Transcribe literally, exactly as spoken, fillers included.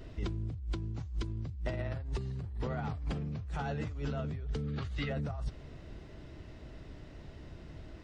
And we're out. Kylie, we love you. We'll see you at the